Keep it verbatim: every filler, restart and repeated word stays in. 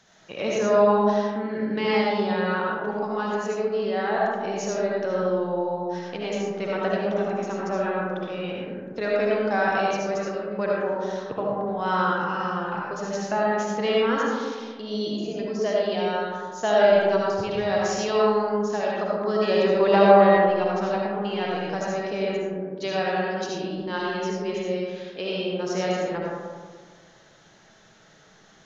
Eso mm, me daría un poco más de seguridad, eh, sobre todo en este tema tan importante que estamos hablando, porque creo que nunca he expuesto mi cuerpo como a, a- a cosas tan extremas y, y sí me gustaría saber, digamos, mi reacción, saber cómo podría yo colaborar, digamos, a la comunidad en caso de que mm, llegara la noche y nadie supiese, eh, no sé, hacer una